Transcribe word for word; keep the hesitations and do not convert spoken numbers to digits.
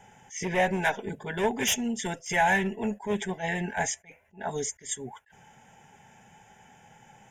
Sie werden nach ökologischen, sozialen und kulturellen Aspekten ausgesucht.